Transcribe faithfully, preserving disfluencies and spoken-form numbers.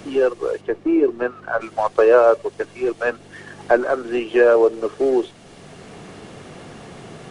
كثير كثير من المعطيات وكثير من الأمزجة والنفوس